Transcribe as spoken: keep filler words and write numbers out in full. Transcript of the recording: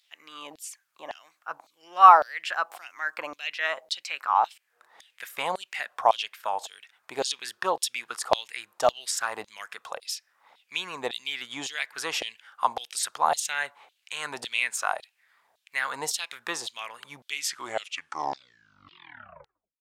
needs, you know, a large upfront marketing budget to take off. The family pet project faltered because it was built to be what's called a double-sided marketplace, meaning that it needed user acquisition on both the supply side and the demand side. Now, in this type of business model, you basically have to